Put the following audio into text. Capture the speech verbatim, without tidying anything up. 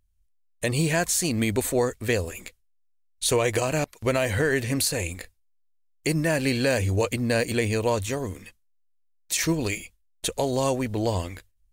And he had seen me before veiling. So I got up when I heard him saying, Inna lillahi wa inna ilayhi raji'un. Truly, to Allah we belong,